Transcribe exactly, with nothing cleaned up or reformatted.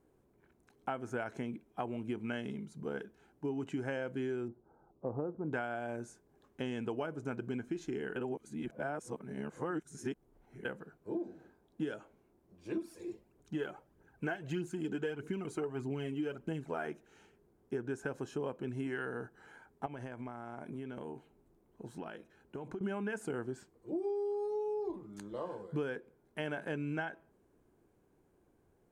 obviously I can't, I won't give names, but but what you have is a husband dies and the wife is not the beneficiary. It'll see if I saw there first, ever. Ooh. Yeah. Juicy. Yeah. Not juicy the day of the funeral service when you got to think like, if this heifer show up in here, I'm going to have my, you know, I was like, don't put me on that service. Ooh, Lord. But, and and not